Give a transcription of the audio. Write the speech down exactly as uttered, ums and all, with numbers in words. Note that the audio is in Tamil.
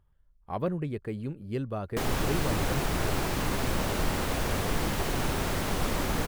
அவனுடைய கையும் இயல்பாக இறைவனிடம் இருந்தது.